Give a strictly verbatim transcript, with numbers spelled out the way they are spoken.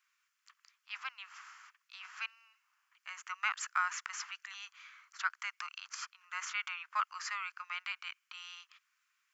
even if even as the maps are specifically structured to each industry, the report also recommended that they